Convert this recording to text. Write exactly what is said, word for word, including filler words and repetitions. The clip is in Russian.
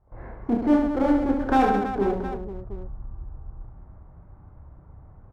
Сейчас просто скажут.